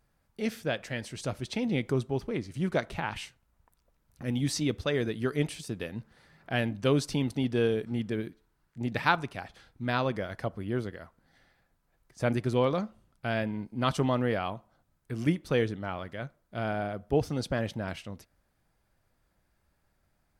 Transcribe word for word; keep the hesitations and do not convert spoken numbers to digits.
if that transfer stuff is changing, it goes both ways. If you've got cash and you see a player that you're interested in, and those teams need to need to need to have the cash. Malaga a couple of years ago, Santi Cazorla and Nacho Monreal, elite players at Malaga, uh, both in the Spanish national team.